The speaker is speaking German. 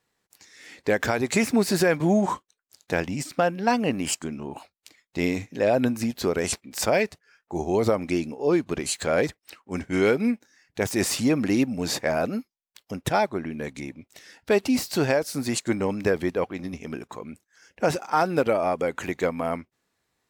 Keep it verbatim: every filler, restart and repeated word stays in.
Der Katechismus ist ein Buch, da liest man lange nicht genug. Den lernen Sie zur rechten Zeit, Gehorsam gegen Obrigkeit, und hören, dass es hier im Leben muss Herrn und Tagelöhner geben. Wer dies zu Herzen sich genommen, der wird auch in den Himmel kommen. Das andere aber, Klickermann,